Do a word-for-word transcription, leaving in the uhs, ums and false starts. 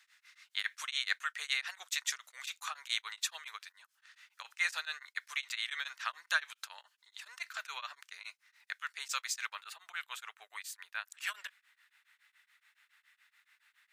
이 애플이 애플페이의 한국 진출을 공식화한 게 이번이 처음이거든요. 업계에서는 애플이 이제 이르면 다음 달부터 현대카드와 함께 애플페이 서비스를 먼저 선보일 것으로 보고 있습니다. 현대